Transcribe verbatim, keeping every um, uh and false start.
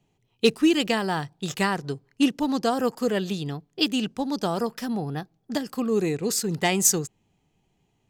E qui regala il cardo, il pomodoro corallino ed il pomodoro camona dal colore rosso intenso